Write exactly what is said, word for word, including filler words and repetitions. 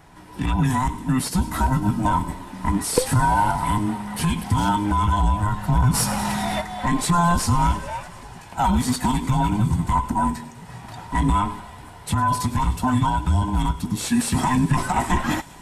And yet, you're still covered with mud and straw and caked on mud all over our clothes. And Charles thought, oh, we just kind of going with him at that point. And uh, Charles took out a twenty dollar bill and went up to the shoe shine.